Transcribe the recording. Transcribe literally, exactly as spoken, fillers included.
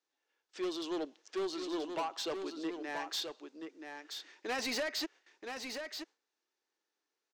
Fills his little fills his little box up with knickknacks. Up with knickknacks. And as he's exiting, and as he's exiting.